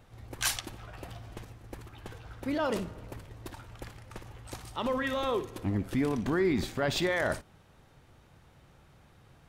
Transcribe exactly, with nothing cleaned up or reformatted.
Reloading. I'm a reload. I can feel a breeze, fresh air.